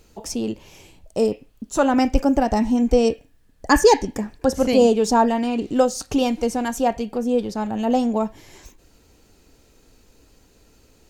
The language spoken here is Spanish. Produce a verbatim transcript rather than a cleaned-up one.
eh, solamente contratan gente asiática, pues porque sí. ellos hablan, el, los clientes son asiáticos y ellos hablan la lengua.